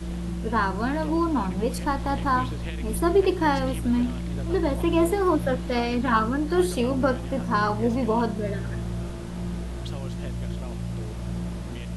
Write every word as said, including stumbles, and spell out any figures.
रावण वो नॉनवेज खाता था, ऐसा भी दिखाया उसमें। तो वैसे कैसे हो सकता है, रावण तो शिव भक्त था, वो भी बहुत बड़ा।